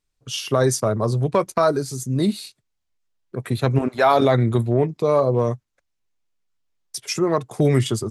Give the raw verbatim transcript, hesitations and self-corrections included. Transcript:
Schleißheim. Also Wuppertal ist es nicht. Okay, ich habe nur ein Jahr lang gewohnt da, aber es ist bestimmt was Komisches.